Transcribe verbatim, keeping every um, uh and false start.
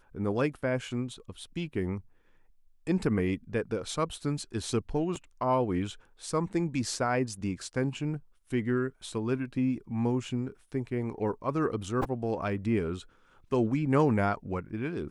and the like fashions of speaking intimate that the substance is supposed always something besides the extension, figure, solidity, motion, thinking, or other observable ideas, though we know not what it is.